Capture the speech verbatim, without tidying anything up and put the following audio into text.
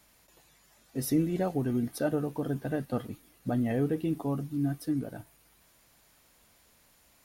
Ezin dira gure biltzar orokorretara etorri, baina eurekin koordinatzen gara.